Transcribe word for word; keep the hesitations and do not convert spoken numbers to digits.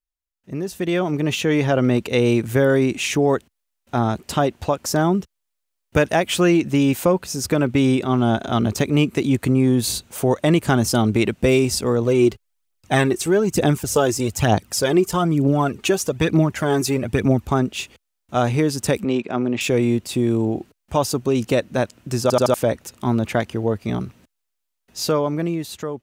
In this video, I'm going to show you how to make a very short, uh, tight pluck sound. But actually, the focus is going to be on a, on a technique that you can use for any kind of sound, be it a bass or a lead. And it's really to emphasize the attack. So anytime you want just a bit more transient, a bit more punch, uh, here's a technique I'm going to show you to possibly get that desired effect on the track you're working on. So I'm going to use strobe.